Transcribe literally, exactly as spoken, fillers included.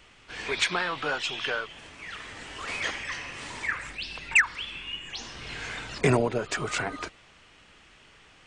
Which male birds will go in order to attract